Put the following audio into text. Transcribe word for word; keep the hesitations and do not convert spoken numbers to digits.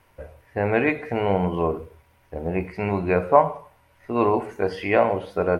Tamrikt n unẓul, tamrikt n ugafa, turew tasya Ustṛalya.